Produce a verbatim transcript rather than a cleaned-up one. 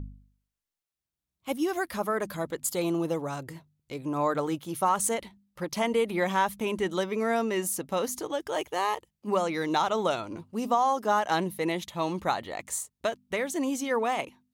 Have you ever covered a carpet stain with a rug? Ignored a leaky faucet? Pretended your half-painted living room is supposed to look like that? Well, you're not alone. We've all got unfinished home projects. But there's an easier way.